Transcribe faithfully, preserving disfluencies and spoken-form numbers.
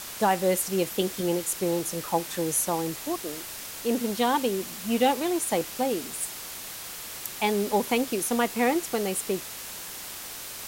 diversity of thinking and experience and culture is so important. In Punjabi, you don't really say please and or thank you. So my parents, when they speak